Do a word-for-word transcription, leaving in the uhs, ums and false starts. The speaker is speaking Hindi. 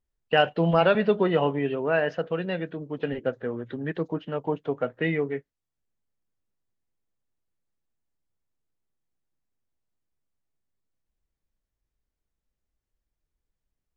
क्या तुम्हारा भी तो कोई हॉबीज होगा, ऐसा थोड़ी ना कि तुम कुछ नहीं करते होगे, तुम भी तो कुछ ना कुछ तो करते ही होगे।